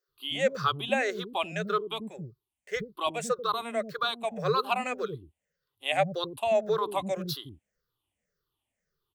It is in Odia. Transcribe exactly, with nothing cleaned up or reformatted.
କିଏ ଭାବିଲା ଏହି ପଣ୍ୟଦ୍ରବ୍ୟକୁ ଠିକ୍ ପ୍ରବେଶ ଦ୍ୱାରରେ ରଖିବା ଏକ ଭଲ ଧାରଣା ବୋଲି? ଏହା ପଥ ଅବରୋଧ କରୁଛି।